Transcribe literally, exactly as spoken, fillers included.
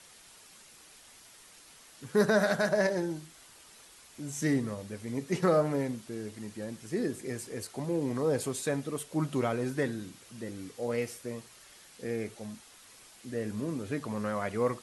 Sí, no, definitivamente, definitivamente. Sí, es, es, es como uno de esos centros culturales del, del oeste, eh, com- del mundo, sí, como Nueva York.